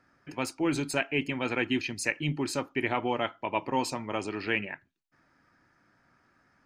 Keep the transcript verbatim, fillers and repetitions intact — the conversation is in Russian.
воспользуется этим возродившимся импульсом в переговорах по вопросам разоружения.